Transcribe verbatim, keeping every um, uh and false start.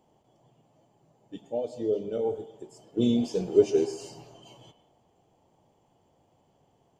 Because you know its dreams and wishes.